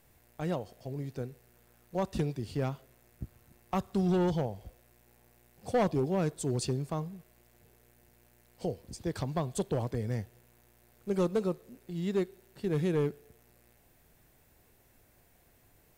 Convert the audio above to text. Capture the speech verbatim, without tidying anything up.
啊要红绿灯，我停伫遐，啊拄好吼，看到我的左前方，吼，一个扛棒足大地呢，那个那个伊迄个迄个迄个